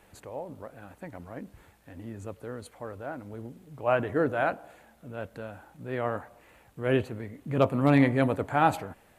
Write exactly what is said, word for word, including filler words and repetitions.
installed, I think I'm right, and he is up there as part of that, and we're glad to hear that, that uh, they are ready to be, get up and running again with the pastor.